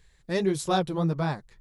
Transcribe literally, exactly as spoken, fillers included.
Andrew slapped him on the back.